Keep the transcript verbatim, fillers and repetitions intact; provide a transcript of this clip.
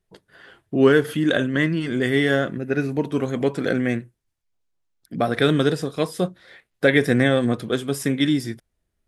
وفي الألماني اللي هي مدارس برضو راهبات الألماني. بعد كده المدارس الخاصة اتجهت إن هي ما تبقاش بس إنجليزي،